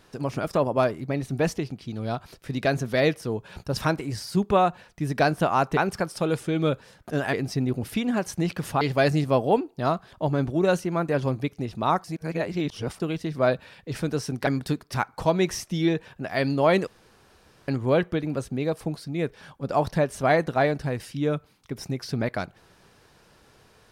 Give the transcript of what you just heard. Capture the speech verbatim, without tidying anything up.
immer schon öfter auf, aber ich meine jetzt im westlichen Kino, ja, für die ganze Welt so. Das fand ich super, diese ganze Art, ganz, ganz tolle Filme, äh, Inszenierung. Vielen hat es nicht gefallen, ich weiß nicht warum, ja. Auch mein Bruder ist jemand, der John Wick nicht mag, sieht ja ich öfter richtig, weil ich finde, das sind einem Comic-Stil, in einem neuen ein Worldbuilding, was mega funktioniert. Und auch Teil zwei, drei und Teil vier gibt es nichts zu meckern.